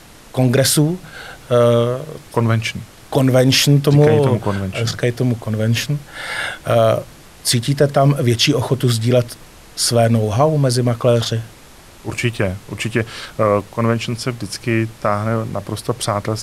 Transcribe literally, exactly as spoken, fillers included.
kongresů. Convention. Convention tomu, říkají tomu convention. Říkají tomu convention. Cítíte tam větší ochotu sdílet své know-how mezi makléři? Určitě, určitě. Convention se vždycky táhne naprosto přátelsky